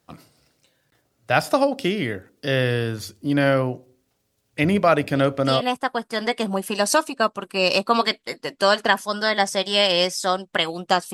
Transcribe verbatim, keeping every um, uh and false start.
That's the whole key here is, you know, anybody can open up. Tiene esta cuestión de que es muy filosófica porque es como que t- t- todo el trasfondo de la serie es, son preguntas